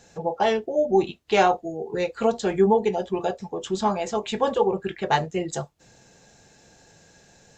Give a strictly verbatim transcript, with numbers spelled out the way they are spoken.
거 깔고 뭐 있게 하고 왜 그렇죠. 유목이나 돌 같은 거 조성해서 기본적으로 그렇게 만들죠.